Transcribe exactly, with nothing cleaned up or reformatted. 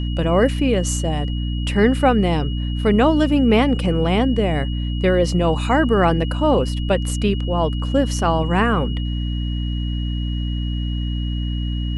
But Orpheus said, "Turn from them, for no living man can land there. There is no harbor on the coast, but steep-walled cliffs all round."